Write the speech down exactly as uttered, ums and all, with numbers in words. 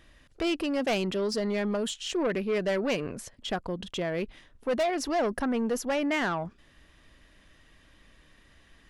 "Speaking of angels, and you're most sure to hear their wings," chuckled Jerry, "for there's Will coming this way now."